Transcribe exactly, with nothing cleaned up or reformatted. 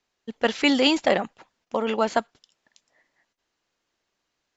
el perfil de Instagram, por el WhatsApp.